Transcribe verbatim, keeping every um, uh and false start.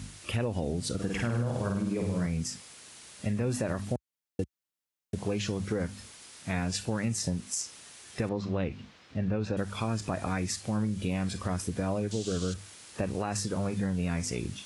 kettle holes of the terminal or medial moraines, and those that are formed by the glacial drift, as, for instance, Devil's Lake, and those that are caused by ice forming dams across the valley of a river that lasted only during the Ice Age.